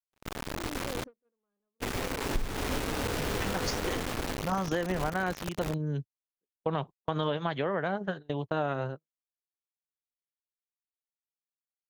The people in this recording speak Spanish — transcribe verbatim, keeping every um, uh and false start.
No sé, mi hermana sí también, bueno, cuando es mayor, ¿verdad? Le gusta,